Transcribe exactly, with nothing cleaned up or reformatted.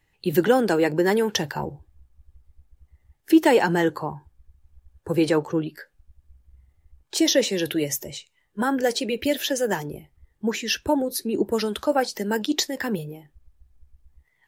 i wyglądał, jakby na nią czekał. — Witaj, Amelko — powiedział królik. — Cieszę się, że tu jesteś. Mam dla ciebie pierwsze zadanie. Musisz pomóc mi uporządkować te magiczne kamienie.